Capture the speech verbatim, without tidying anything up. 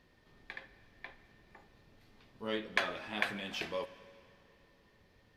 right about a half an inch above.